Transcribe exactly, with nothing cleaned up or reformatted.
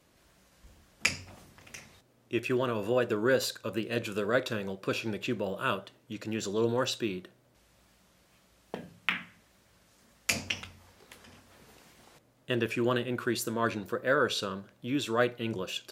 If you want to avoid the risk of the edge of the rectangle pushing the cue ball out, you can use a little more speed. And if you want to increase the margin for error some, use right English